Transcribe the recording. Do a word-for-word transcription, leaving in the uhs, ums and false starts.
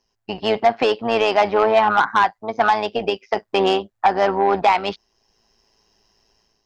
क्योंकि उतना फेक नहीं रहेगा, जो है हम हाथ में सामान लेके देख सकते हैं अगर वो डैमेज